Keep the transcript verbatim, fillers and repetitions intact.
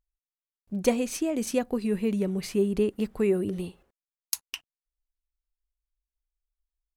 Njahĩ ciarĩ cia kũhiũhĩria mũciĩ irĩ Gĩkũyũ-inĩ.